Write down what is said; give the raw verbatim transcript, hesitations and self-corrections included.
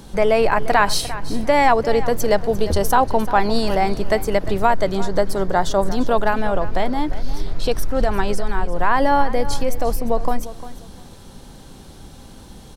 de lei atrași de autoritățile publice sau companiile, entitățile private din județul Brașov din programe europene și excludem aici zona rurală, deci este o subconsiderație.